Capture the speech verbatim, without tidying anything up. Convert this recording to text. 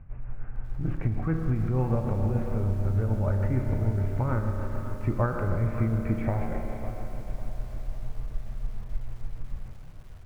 This can quickly build up a list of available I Ps that will respond to A R P and I C M P traffic.